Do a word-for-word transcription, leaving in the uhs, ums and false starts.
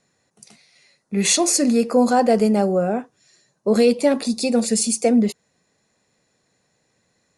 Le chancelier Konrad Adenauer aurait été impliqué dans ce système de financement.